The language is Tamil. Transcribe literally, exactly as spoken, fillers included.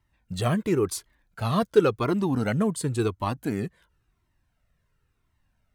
ஜான்டி ரோட்ஸ் காத்துல பறந்து ஒரு ரன் அவுட் செஞ்சத பாத்து